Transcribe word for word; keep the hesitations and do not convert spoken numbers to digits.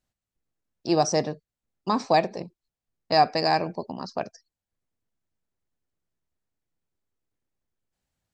y va a ser más fuerte, le va a pegar un poco más fuerte.